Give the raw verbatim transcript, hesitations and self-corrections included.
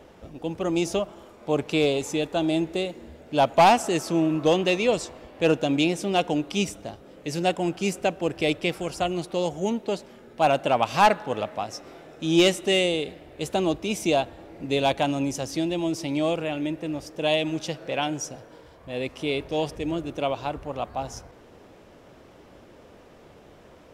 Un compromiso porque ciertamente la paz es un don de Dios, pero también es una conquista. Es una conquista porque hay que esforzarnos todos juntos para trabajar por la paz. Y este, esta noticia de la canonización de Monseñor realmente nos trae mucha esperanza, de que todos tenemos de trabajar por la paz.